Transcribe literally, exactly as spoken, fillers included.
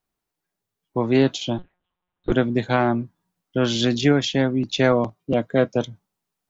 "Powietrze, które wdychałem, rozrzedziło się i cięło, jak eter."